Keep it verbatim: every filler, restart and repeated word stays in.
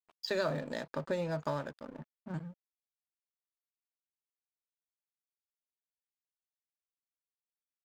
違うよね、やっぱ国が変わるとね。うん。